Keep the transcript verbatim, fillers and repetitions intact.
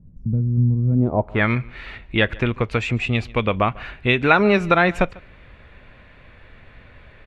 bez zmrużenia okiem, jak tylko coś im się nie spodoba. Dla mnie zdrajca